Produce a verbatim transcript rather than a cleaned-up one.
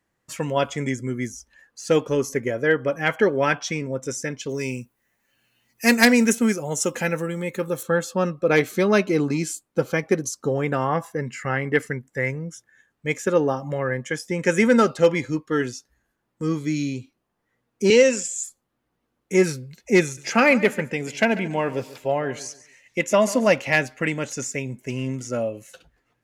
from watching these movies so close together. But after watching what's essentially, and I mean, this movie is also kind of a remake of the first one, but I feel like at least the fact that it's going off and trying different things makes it a lot more interesting. Because even though Tobe Hooper's movie is is is trying different things, it's trying to be more of a farce, it's also like has pretty much the same themes of